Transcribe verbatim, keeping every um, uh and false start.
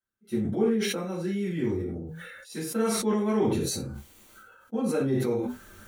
Тем более, что она заявила ему: «Сестра скоро воротится». Он заметил